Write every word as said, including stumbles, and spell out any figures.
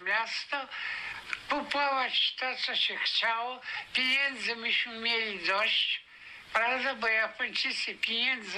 Miasto kupować to, co się chciało. Pieniędzy myśmy mieli dość, prawda, bo Japończycy pieniędzy